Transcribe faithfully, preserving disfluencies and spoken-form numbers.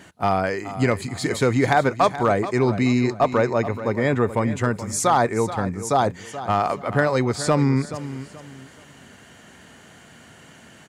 Uh, you know, if you, so if you have it upright, it'll be upright like a, like an Android phone. You turn it to the side, it'll turn to the side. Uh, apparently, with some